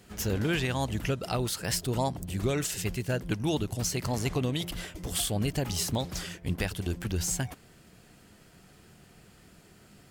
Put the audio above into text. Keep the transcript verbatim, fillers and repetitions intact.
Le gérant du Clubhouse Restaurant du Golfe fait état de lourdes conséquences économiques pour son établissement. Une perte de plus de cinq